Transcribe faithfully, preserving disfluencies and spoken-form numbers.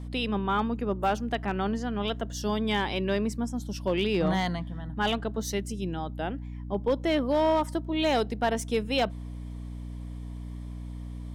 ότι η μαμά μου και ο μπαμπάς μου τα κανόνιζαν όλα τα ψώνια ενώ εμείς ήμασταν στο σχολείο. Ναι, ναι, και εμένα. Μάλλον κάπως έτσι γινόταν. Οπότε εγώ αυτό που λέω, ότι Παρασκευή